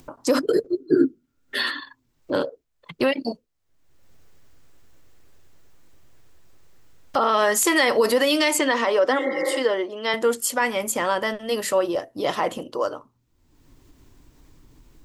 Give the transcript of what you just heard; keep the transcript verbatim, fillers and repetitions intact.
就呃，因为呃，现在我觉得应该现在还有，但是我去的应该都是七八年前了，但那个时候也也还挺多的。